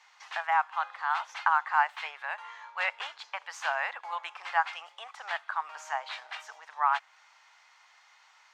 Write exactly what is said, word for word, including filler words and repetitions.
of our podcast, Archive Fever, where each episode will be conducting intimate conversations with writers.